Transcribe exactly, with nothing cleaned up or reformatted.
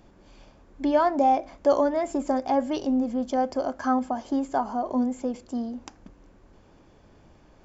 Beyond that, the onus is on every individual to account for his or her own safety